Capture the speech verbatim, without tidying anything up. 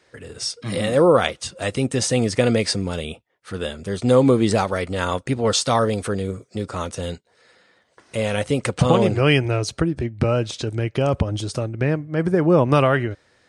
It is. Mm-hmm. And they were right. I think this thing is going to make some money for them. There's no movies out right now. People are starving for new new content. And I think Capone... twenty million, though, is a pretty big budge to make up on just on demand. Maybe they will. I'm not arguing.